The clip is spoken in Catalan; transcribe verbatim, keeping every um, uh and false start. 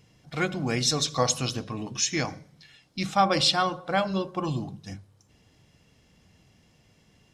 Redueix els costos de producció i fa baixar el preu del producte.